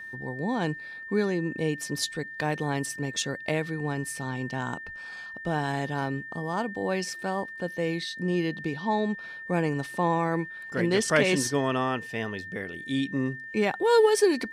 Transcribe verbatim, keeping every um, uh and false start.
World War One really made some strict guidelines to make sure everyone signed up. But um, a lot of boys felt that they sh- needed to be home running the farm. Great In this Depression's case, going on. Families barely eating. Yeah, well, it wasn't a depression.